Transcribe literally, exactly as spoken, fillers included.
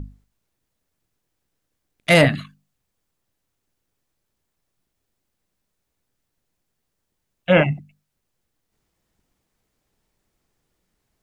ええ、ええ。